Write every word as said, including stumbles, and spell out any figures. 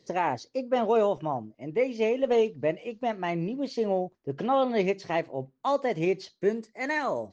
Luisteraars, ik ben Roy Hofman en deze hele week ben ik met mijn nieuwe single de knallende hitschijf op altijd hits punt n l.